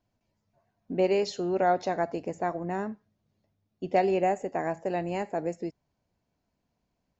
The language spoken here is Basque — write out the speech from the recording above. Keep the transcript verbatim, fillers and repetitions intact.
Bere sudur-ahotsagatik ezaguna, italieraz eta gaztelaniaz abestu izan du.